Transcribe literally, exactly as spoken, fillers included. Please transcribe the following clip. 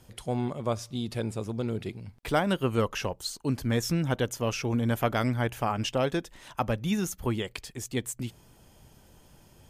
was die Tänzer so benötigen. Kleinere Workshops und Messen hat er zwar schon in der Vergangenheit veranstaltet, aber dieses Projekt ist jetzt nicht